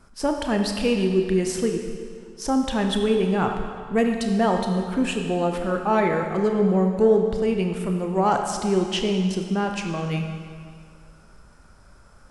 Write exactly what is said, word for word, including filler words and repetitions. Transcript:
Sometimes Katie would be asleep, sometimes waiting up, ready to melt in the crucible of her ire a little more gold plating from the wrought steel chains of matrimony.